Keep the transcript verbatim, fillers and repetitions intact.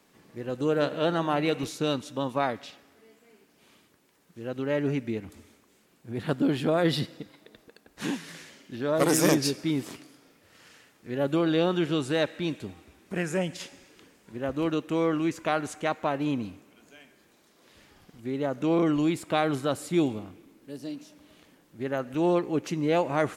Vereadora Ana Maria dos Santos, Banvarte. Vereador Hélio Ribeiro. Vereador Jorge. Jorge Presente. Pinto. Vereador Leandro José Pinto. Presente. Vereador doutor Luiz Carlos Chiaparini. Presente. Vereador Luiz Carlos da Silva. Presente. Vereador Otiniel Harf